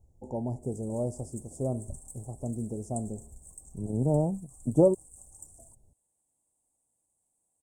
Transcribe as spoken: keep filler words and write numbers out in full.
cómo es que llegó a esa situación. Es bastante interesante. Mira, yo